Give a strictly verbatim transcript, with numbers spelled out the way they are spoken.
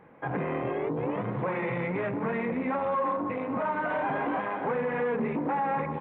Swinging radio,